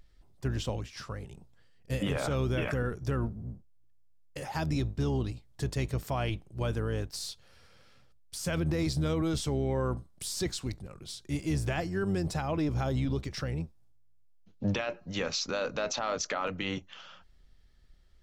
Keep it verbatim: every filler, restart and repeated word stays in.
they're just always training, and, yeah, and so that yeah. they're they're have the ability to take a fight, whether it's seven days notice or six week notice. Is that your mentality of how you look at training? That yes, that that's how it's got to be.